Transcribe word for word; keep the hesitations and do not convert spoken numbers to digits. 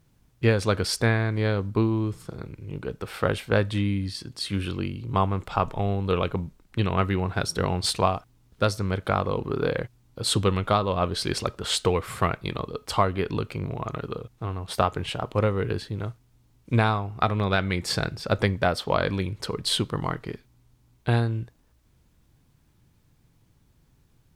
Yeah, it's like a stand, yeah, a booth, and you get the fresh veggies. It's usually mom and pop owned. They're like a, you know, everyone has their own slot. That's the mercado over there. A supermercado, obviously, it's like the storefront, you know, the Target looking one, or the, I don't know, Stop and Shop, whatever it is, you know. Now, I don't know, that made sense. I think that's why I leaned towards supermarket. And